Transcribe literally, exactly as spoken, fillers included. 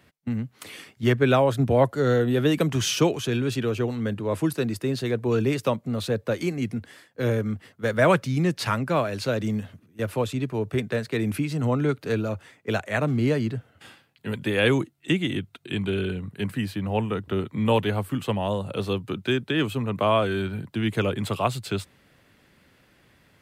Mm-hmm. Jeppe Laursen Brock, øh, jeg ved ikke, om du så selve situationen, men du har fuldstændig stensikkert både læst om den og sat dig ind i den. Øh, hvad, hvad var dine tanker? Altså, er din, jeg får at sige det på pænt dansk, er det en fis i en hornlygt, eller, eller er der mere i det? Jamen, det er jo ikke et, en, en fis i en hornlygte, når det har fyldt så meget. Altså, det, det er jo simpelthen bare øh, det, vi kalder interessetest.